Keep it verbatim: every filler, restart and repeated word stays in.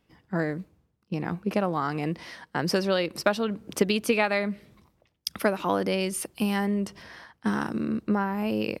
or, you know, we get along. And um, so it's really special to be together for the holidays. And um, my